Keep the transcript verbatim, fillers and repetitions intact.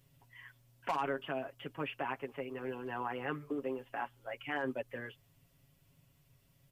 fodder to, to push back and say, no, no, no, I am moving as fast as I can, but there's